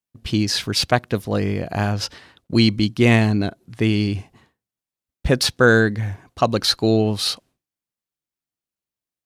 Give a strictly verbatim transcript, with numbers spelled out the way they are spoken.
piece, respectively, as we begin the Pittsburgh Public Schools